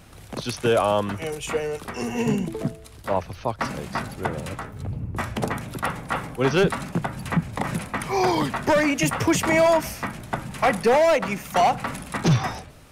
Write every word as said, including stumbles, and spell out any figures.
It's just the um. Yeah, I'm streaming. Oh, for fuck's sake! It's really what is it? Bro, you just pushed me off. I died. You fuck.